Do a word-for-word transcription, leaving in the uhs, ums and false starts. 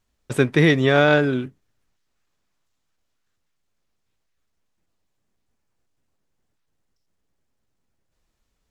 Bastante genial.